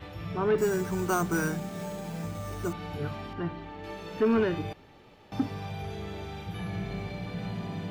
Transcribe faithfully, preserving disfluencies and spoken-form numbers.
마음에 드는 정답을 주셨군요. 네, 질문해주세요.